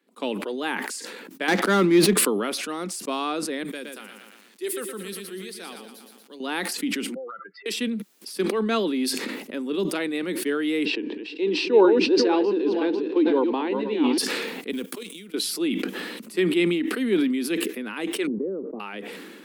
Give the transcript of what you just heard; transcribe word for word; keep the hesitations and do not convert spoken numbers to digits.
called Relax, background music for restaurants, spas, and bedtime. Different from his previous albums, Relax features more repetition, simpler melodies, and little dynamic variation. In short, this album is meant to put your mind at ease and to put you to sleep. Tim gave me a preview of the music, and I can verify